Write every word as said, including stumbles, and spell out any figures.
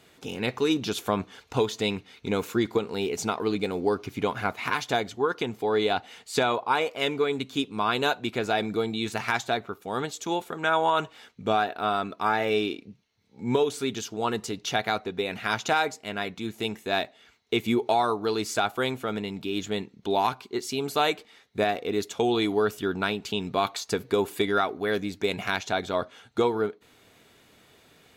organically just from posting, you know, frequently. It's not really going to work if you don't have hashtags working for you. So I am going to keep mine up because I'm going to use the hashtag performance tool from now on. But um, I mostly just wanted to check out the banned hashtags. And I do think that if you are really suffering from an engagement block, it seems like, that it is totally worth your nineteen bucks to go figure out where these banned hashtags are. Go re-